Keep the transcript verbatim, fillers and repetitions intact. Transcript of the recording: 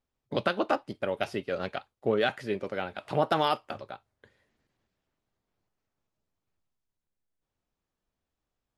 ごたごたって言ったらおかしいけど、なんか、こういうアクシデントとかなんかたまたまあったとか。